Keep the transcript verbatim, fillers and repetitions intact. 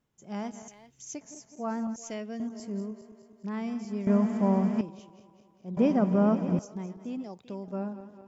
S six one seven two nine zero four H and date of birth is nineteenth October